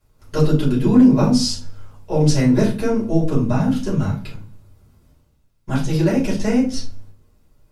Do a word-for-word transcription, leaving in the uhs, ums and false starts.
dat het de bedoeling was om zijn werken openbaar te maken. Maar tegelijkertijd